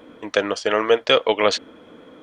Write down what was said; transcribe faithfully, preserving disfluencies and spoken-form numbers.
internacionalmente o clasificados.